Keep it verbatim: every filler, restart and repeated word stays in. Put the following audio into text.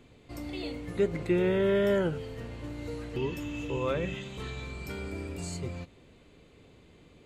Good girl. Two, four, six.